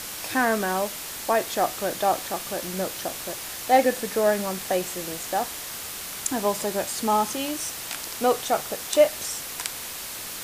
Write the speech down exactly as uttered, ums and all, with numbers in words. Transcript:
caramel, white chocolate, dark chocolate and milk chocolate. They're good for drawing on faces and stuff. I've also got Smarties, milk chocolate chips,